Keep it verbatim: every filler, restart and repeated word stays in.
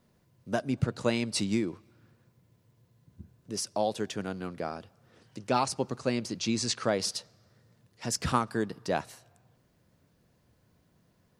Let me proclaim to you this altar to an unknown God. The gospel proclaims that Jesus Christ has conquered death.